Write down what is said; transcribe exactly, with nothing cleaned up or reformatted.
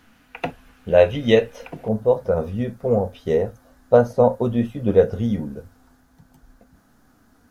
La Villette comporte un vieux pont en pierre passant au-dessus de la Drioule.